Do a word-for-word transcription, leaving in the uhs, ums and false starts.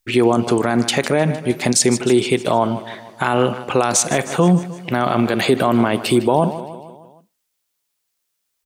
If you want to run checkran, you can simply hit on Alt plus F two. Now I'm gonna hit on my keyboard.